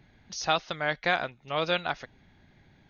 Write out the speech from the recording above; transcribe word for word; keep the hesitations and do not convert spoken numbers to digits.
South America and northern Africa.